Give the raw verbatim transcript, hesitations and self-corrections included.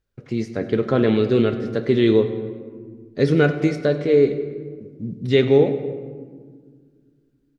Artista, quiero que hablemos de un artista que yo digo, es un artista que llegó